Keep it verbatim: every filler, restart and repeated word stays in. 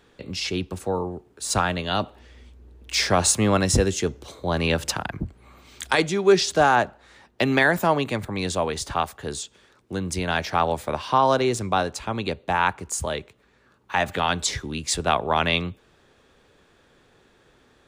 in shape before signing up, trust me when I say that you have plenty of time. I do wish that, and marathon weekend for me is always tough because Lindsay and I travel for the holidays, and by the time we get back, it's like I've gone two weeks without running.